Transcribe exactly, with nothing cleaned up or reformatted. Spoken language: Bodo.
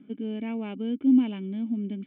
रावाबो गोमालांनो हमदों।